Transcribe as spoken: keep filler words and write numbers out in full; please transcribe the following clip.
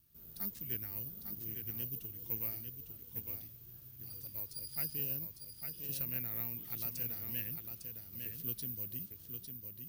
Thankfully now, Thankfully we've been now, able to recover, been able to recover the body. At about uh, five a m, fishermen around alerted our men, alerted our men, floating body, floating body.